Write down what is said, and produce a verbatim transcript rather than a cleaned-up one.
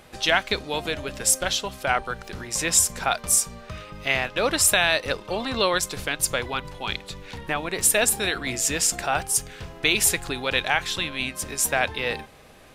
The jacket woven with a special fabric that resists cuts. And notice that it only lowers defense by one point. Now when it says that it resists cuts, basically what it actually means is that it